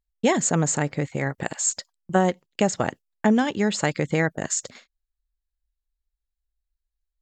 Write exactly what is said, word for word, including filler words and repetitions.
Yes, I'm a psychotherapist. But guess what? I'm not your psychotherapist.